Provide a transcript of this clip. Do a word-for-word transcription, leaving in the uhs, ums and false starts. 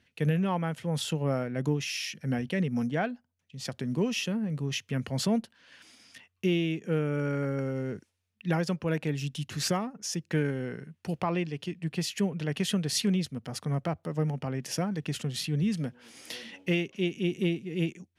qui a une énorme influence sur euh, la gauche américaine et mondiale, une certaine gauche, hein, une gauche bien pensante. Et euh, la raison pour laquelle je dis tout ça, c'est que pour parler de la, de question, de la question de sionisme, parce qu'on n'a pas vraiment parlé de ça, la question du sionisme, et, et, et, et, et